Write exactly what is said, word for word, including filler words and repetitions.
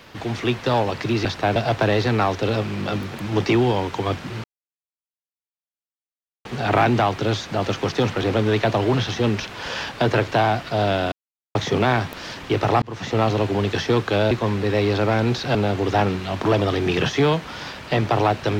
El conflicte o la crisi està apareix en altre motiu o com a arran d'altres d'altres qüestions. Per exemple, hem dedicat algunes sessions a tractar, a reflexionar i a parlar amb professionals de la comunicació que, com bé deies abans, han abordant el problema de la immigració. Hem parlat també